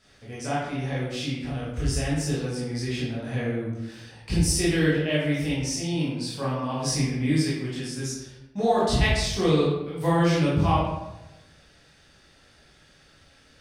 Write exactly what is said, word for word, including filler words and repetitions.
Like exactly how she kind of presents it as a musician and how considered everything seems, from obviously the music, which is this more textural version of pop,